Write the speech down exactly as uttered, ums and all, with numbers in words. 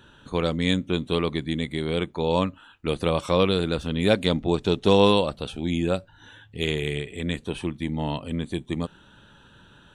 mejoramiento en todo lo que tiene que ver con los trabajadores de la sanidad que han puesto todo, hasta su vida, eh, en estos últimos, en este último